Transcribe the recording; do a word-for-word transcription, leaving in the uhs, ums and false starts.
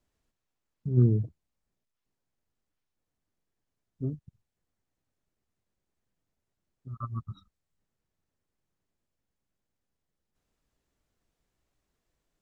Ừ. Đúng.